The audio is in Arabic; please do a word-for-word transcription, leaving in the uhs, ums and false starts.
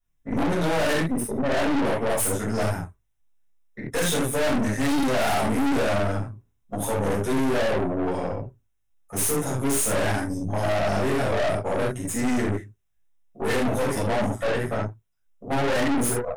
المهم هو عرف يعمل موضوع سافر لها، اكتشف بقى إن هي عميلة مخابراتية وقصتها قصة يعني، وعليها بقى حوارات كتير وهي مقاتلة بقى محترفة، وهو يعني